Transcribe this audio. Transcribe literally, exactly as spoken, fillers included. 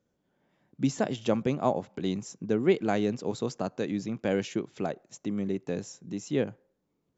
besides jumping out of planes the Red Lions also started using parachute flight simulators this year